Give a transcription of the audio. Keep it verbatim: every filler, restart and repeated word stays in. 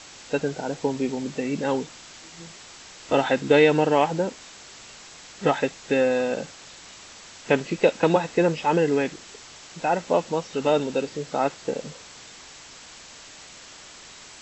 ستات انت عارفهم بيبقوا متضايقين قوي، راحت جايه مره واحده راحت آه كان في كام واحد كده مش عامل الواجب. انت عارف بقى في مصر بقى المدرسين ساعات